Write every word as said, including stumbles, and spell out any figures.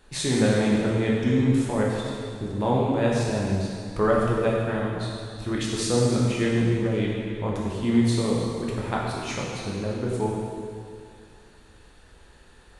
Soon that means only a doomed forest with long bare stems, bereft of their crowns, through which the sun luxuriantly rayed onto the humid soil which perhaps its shots had never before.